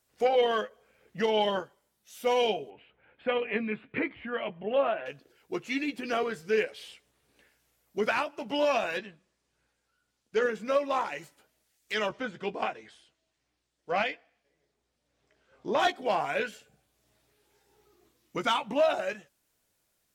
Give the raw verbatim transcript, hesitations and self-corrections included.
for your souls. So in this picture of blood, what you need to know is this. Without the blood, there is no life in our physical bodies. Right? Likewise, without blood,